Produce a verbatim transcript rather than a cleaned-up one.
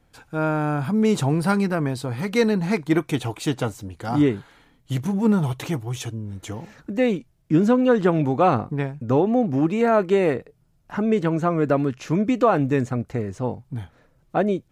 어, 한미 정상회담에서 핵에는 핵 이렇게 적시했지 않습니까? 예. 이 부분은 어떻게 보셨는지요? 근데 윤석열 정부가 네. 너무 무리하게 한미 정상회담을 준비도 안 된 상태에서 네. 아니